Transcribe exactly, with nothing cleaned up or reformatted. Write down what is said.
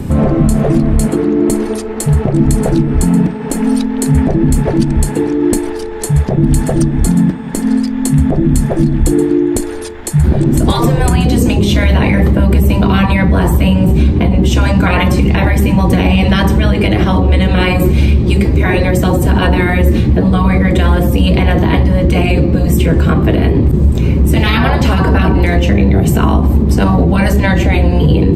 So ultimately, just make sure that you're focusing on your blessings and showing gratitude every single day, and that's really going to help minimize you comparing yourself to others and lower your jealousy, and at the end of the day, boost your confidence. So now I want to talk about nurturing yourself. So what does nurturing mean?